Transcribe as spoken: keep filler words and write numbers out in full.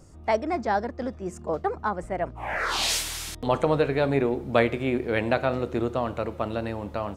తగిన జాగ్రత్తలు తీసుకోవటం అవసరం. మొట్టమొదటిగా మీరు బయటికి ఎండాకాలంలో తిరుగుతూ ఉంటారు, పనులనే ఉంటా ఉంటారు.